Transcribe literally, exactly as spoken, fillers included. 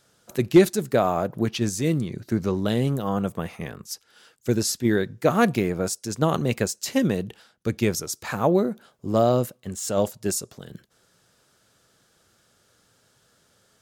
the gift of God which is in you through the laying on of my hands. For the Spirit God gave us does not make us timid, but gives us power, love, and self-discipline.